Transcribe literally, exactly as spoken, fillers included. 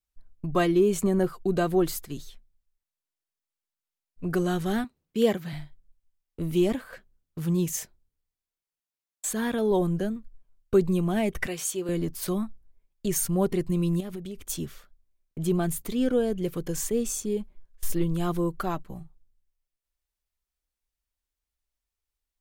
болезненных удовольствий. Глава первая. Вверх-вниз. Сара Лондон поднимает красивое лицо и смотрит на меня в объектив, демонстрируя для фотосессии слюнявую капу.